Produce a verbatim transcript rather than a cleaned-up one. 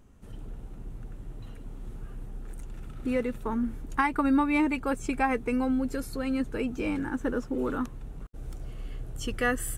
Beautiful. Ay, comimos bien rico, chicas. Tengo mucho sueño, estoy llena, se los juro. Chicas,